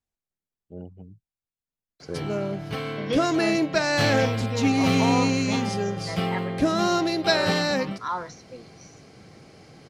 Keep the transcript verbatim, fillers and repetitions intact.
Mhm. Sì. Coming back to Jesus, coming back. Our space.